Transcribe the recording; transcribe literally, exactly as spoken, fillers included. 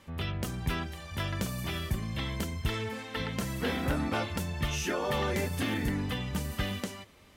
Remember, sure you do.